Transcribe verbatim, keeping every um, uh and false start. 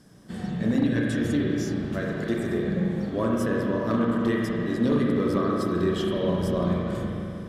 And then you have two theories, right, that predict the data. One says, well, I'm going to predict there's no Higgs boson, so the data should fall on this line.